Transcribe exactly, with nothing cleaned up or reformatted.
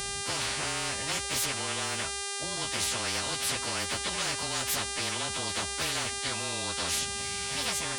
Nettisivuillaan uutisoi ja otsikoita. Tuleeko WhatsAppiin lopulta pelätty muutos? Mikä se on?